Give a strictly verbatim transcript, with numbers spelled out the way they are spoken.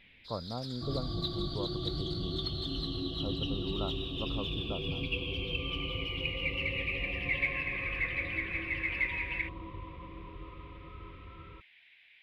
ก่อนหน้านี้ก็ยังถูกถูกตัวปกติดีใครจะไปรู้ล่ะว่าเขาคิดแบบไหน